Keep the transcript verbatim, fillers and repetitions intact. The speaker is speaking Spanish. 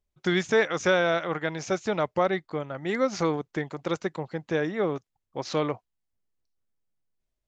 ¿Tuviste, o sea, organizaste una party con amigos o te encontraste con gente ahí o, o solo?